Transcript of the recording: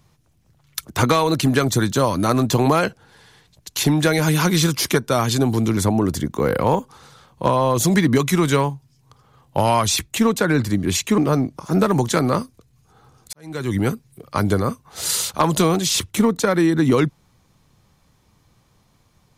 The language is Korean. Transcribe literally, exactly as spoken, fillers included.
다가오는 김장철이죠. 나는 정말 김장이 하기 싫어 죽겠다 하시는 분들을 선물로 드릴 거예요. 어, 숭피디 몇 킬로죠? 아, 십 킬로짜리를 드립니다. 십 킬로 한, 한 달은 먹지 않나? 사 인 가족이면? 안 되나? 아무튼 십 킬로짜리를 열